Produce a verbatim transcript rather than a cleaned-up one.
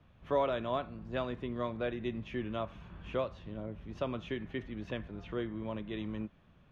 Friday night, and the only thing wrong with that, he didn't shoot enough shots. You know, if someone's shooting fifty percent from the three, we want to get him in